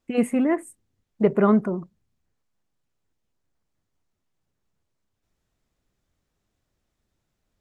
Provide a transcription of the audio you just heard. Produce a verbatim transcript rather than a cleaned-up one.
difíciles, de pronto.